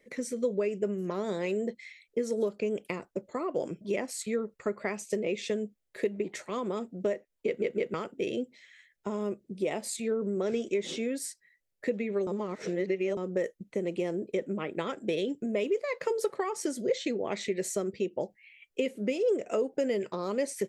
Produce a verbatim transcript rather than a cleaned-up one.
because of the way the mind is looking at the problem. Yes, your procrastination could be trauma, but it, it, it might be. Um, yes, your money issues could be real opportunity, but then again, it might not be. Maybe that comes across as wishy-washy to some people. If being open and honest